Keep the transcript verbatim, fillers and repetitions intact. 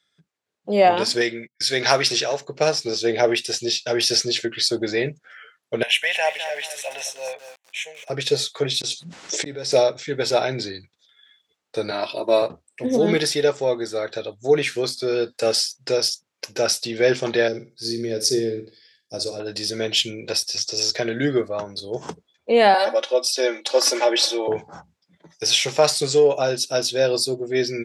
Ja. Und deswegen, deswegen habe ich nicht aufgepasst und deswegen habe ich das nicht, habe ich das nicht wirklich so gesehen. Und dann später habe ich, habe ich das alles äh, schon, habe ich das, konnte ich das viel besser, viel besser einsehen danach. Aber obwohl mhm. mir das jeder vorher gesagt hat, obwohl ich wusste, dass, dass, dass die Welt, von der sie mir erzählen, also alle diese Menschen, dass, dass, dass es keine Lüge war und so. Ja. Aber trotzdem, trotzdem habe ich so, es ist schon fast so, als, als wäre es so gewesen,